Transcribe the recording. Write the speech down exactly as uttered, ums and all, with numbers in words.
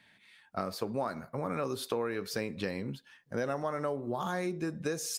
Uh, so one, I want to know the story of Saint James, and then I want to know, why did this